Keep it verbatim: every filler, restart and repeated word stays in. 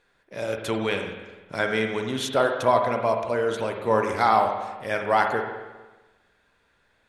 uh, to win. I mean, when you start talking about players like Gordie Howe and Rocket